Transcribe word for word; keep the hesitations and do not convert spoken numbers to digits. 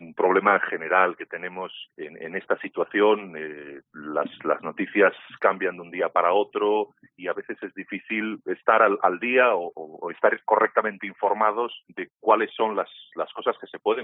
un problema general que tenemos en, en esta situación. Eh, las, las noticias cambian de un día para otro y a veces es difícil estar al, al día o, o estar correctamente informados de cuáles son las, las cosas que se pueden